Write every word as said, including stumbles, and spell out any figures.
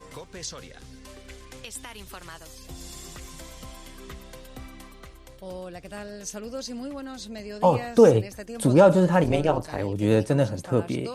COPE Soria. Estar informado. Hola, ¿qué tal? Saludos y muy buenos mediodías。 哦，对，主要就是它里面药材，我觉得真的很特别。